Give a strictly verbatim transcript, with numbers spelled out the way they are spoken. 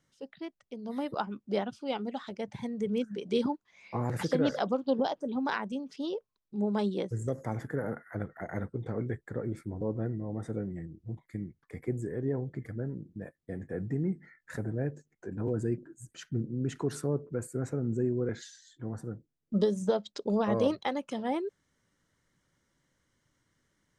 فكرة ان هم يبقوا عم- بيعرفوا يعملوا حاجات هاند ميد بايديهم، اه على عشان فكره، يبقى برضو الوقت اللي هم قاعدين فيه مميز. بالظبط على فكره، انا انا أنا كنت هقول لك رايي في الموضوع ده، ان هو مثلا يعني ممكن ككيدز اريا ممكن كمان لا يعني تقدمي خدمات اللي هو زي مش مش كورسات بس، مثلا زي ورش اللي هو مثلا. بالظبط. اه وبعدين انا كمان